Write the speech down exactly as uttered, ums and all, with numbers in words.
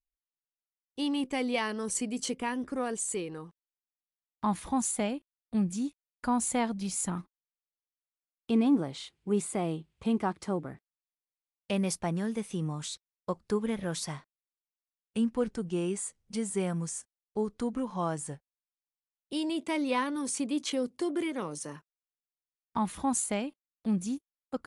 In italiano si dice cancro al seno. En français, on dit cancer du sein. In English, we say pink October. En español decimos octubre rosa. Em português, dizemos outubro rosa. In italiano si dice ottobre rosa. En français, on dit